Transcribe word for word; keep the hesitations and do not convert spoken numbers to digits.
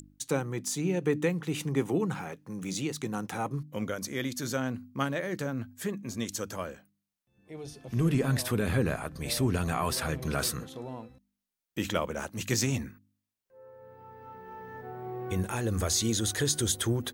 mit sehr bedenklichen Gewohnheiten, wie Sie es genannt haben? Um ganz ehrlich zu sein, meine Eltern finden es nicht so toll. Nur die Angst vor der Hölle hat mich so lange aushalten lassen. Ich glaube, er hat mich gesehen. In allem, was Jesus Christus tut,